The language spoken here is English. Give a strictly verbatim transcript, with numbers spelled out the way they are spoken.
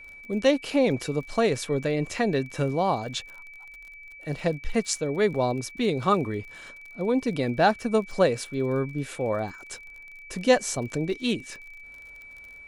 When they came to the place where they intended to lodge, and had pitched their wigwams, being hungry, I went again back to the place we were before at, to get something to eat.